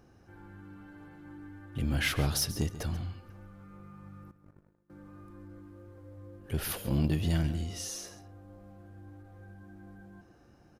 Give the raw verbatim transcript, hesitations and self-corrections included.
Les mâchoires se détendent. Le front devient lisse.